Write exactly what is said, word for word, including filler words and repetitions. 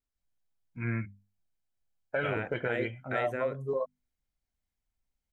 امم حلو الفكرة دي. أنا فعايز أعمل. برضو